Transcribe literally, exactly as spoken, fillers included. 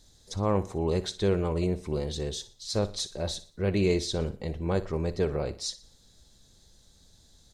harmful external influences such as radiation and micrometeorites.